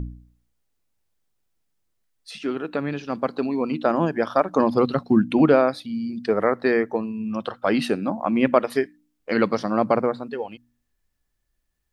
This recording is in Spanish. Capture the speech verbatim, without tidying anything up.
Sí, yo creo que también es una parte muy bonita, ¿no? De viajar, conocer otras culturas y integrarte con otros países, ¿no? A mí me parece, en lo personal, una parte bastante bonita.